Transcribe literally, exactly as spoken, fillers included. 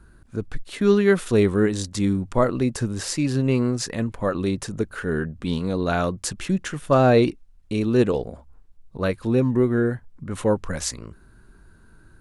The peculiar flavor is due partly to the seasonings and partly to the curd being allowed to putrefy a little, like Limburger, before pressing.